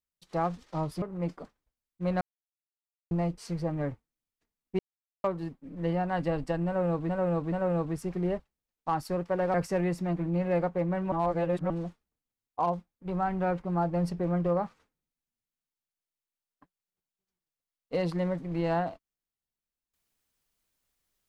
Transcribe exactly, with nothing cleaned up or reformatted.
staff housing में में six hundred ले जाना जनरल और ओबीसी और ओबीसी और ओबीसी के लिए पाँच सौ रुपये लगा। सर्विस में नहीं रहेगा पेमेंट ऑफ डिमांड ड्राफ्ट के माध्यम से पेमेंट होगा। एज लिमिट दिया है